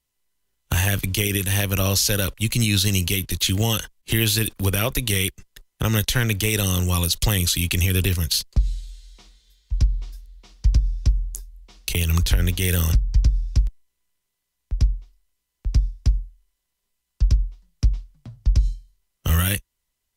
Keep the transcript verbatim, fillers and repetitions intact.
I have it gated. I have it all set up. You can use any gate that you want. Here's it without the gate. And I'm going to turn the gate on while it's playing so you can hear the difference. Okay, and I'm going to turn the gate on. All right.